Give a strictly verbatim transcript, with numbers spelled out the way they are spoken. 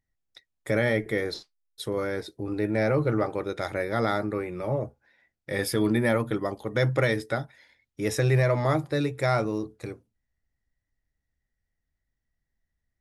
Cree que es- eso es un dinero que el banco te está regalando y no. Es un dinero que el banco te presta y es el dinero más delicado que el